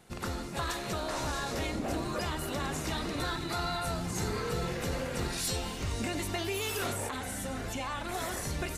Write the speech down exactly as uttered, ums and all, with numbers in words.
Pato Aventuras las llamamos. Grandes peligros, asociarlos.